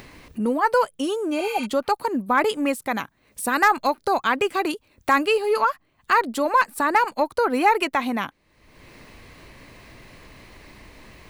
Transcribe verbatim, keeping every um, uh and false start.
ᱱᱚᱶᱟ ᱫᱚ ᱤᱧ ᱧᱮᱞᱟᱜ ᱡᱚᱛᱚ ᱠᱷᱚᱱ ᱵᱟᱹᱲᱤᱡ ᱢᱮᱥ ᱠᱟᱱᱟ ᱾ ᱥᱟᱱᱟᱢ ᱚᱠᱛᱚ ᱟᱹᱰᱤ ᱜᱷᱟᱹᱲᱤᱡ ᱛᱟᱸᱜᱤᱭ ᱦᱩᱭᱩᱜᱼᱟ, ᱟᱨ ᱡᱚᱢᱟᱜ ᱥᱟᱱᱟᱢ ᱚᱠᱛᱚ ᱨᱮᱭᱟᱲ ᱜᱮ ᱛᱟᱦᱮᱱᱟ ᱾